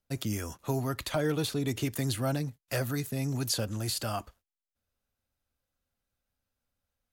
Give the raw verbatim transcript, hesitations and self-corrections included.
like you, who work tirelessly to keep things running, everything would suddenly stop.